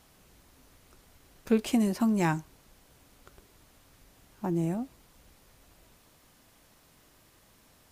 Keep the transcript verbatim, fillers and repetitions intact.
긁히는 성냥 하네요.